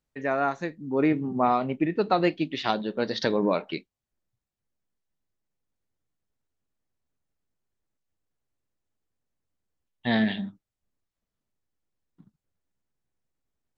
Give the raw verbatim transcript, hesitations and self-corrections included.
যারা আছে গরিব বা নিপীড়িত তাদেরকে একটু সাহায্য করার চেষ্টা করবো আর কি। হ্যাঁ হ্যাঁ।